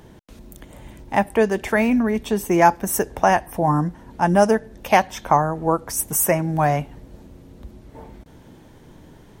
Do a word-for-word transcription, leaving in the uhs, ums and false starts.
After the train reaches the opposite platform, another catch car works the same way.